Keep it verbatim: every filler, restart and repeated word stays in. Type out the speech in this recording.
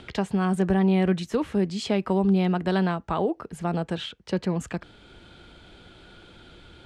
Czas na zebranie rodziców. Dzisiaj koło mnie Magdalena Pałuk, zwana też ciocią z kak...